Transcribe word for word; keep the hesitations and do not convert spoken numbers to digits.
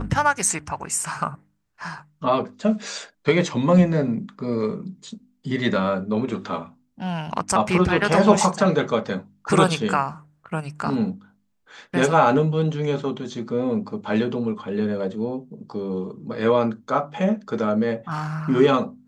편하게 수입하고 있어. 아, 참, 되게 전망 있는 그 일이다. 너무 좋다. 응, 어차피 앞으로도 반려동물 계속 시장. 확장될 것 같아요. 그렇지. 그러니까, 그러니까. 음. 그래서, 내가 아는 분 중에서도 지금 그 반려동물 관련해가지고 그뭐 애완 카페, 그 다음에 아, 요양,